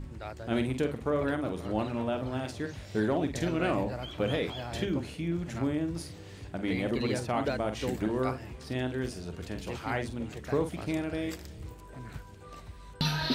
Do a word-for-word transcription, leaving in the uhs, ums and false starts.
I mean, he took a program that was one and eleven last year. They're only two and oh, but hey, two huge wins. I mean, everybody's talking about Shedeur Sanders as a potential Heisman Trophy candidate.